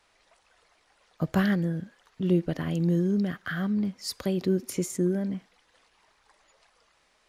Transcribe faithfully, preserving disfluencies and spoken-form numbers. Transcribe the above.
Og barnet løber dig i møde med armene spredt ud til siderne.